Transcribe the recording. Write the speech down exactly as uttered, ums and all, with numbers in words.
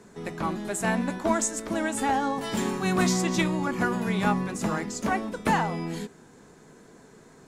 The compass and the course is clear as hell. We wish that you would hurry up and strike, strike the bell.